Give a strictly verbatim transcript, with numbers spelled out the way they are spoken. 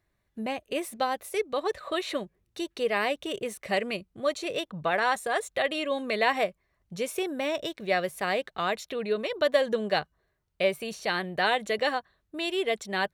मैं इस बात से बहुत खुश हूँ कि किराये के इस घर में मुझे एक बड़ा सा स्टडी रूम मिला है, जिसे मैं एक व्यावसायिक आर्ट स्टूडियो में बदल दूंगा। ऐसी शानदार जगह मेरी रचनात्मकता को और बढ़ावा देगी।